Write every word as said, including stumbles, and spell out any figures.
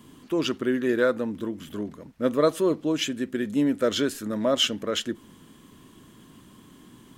тоже привели рядом друг с другом. На Дворцовой площади перед ними торжественным маршем прошли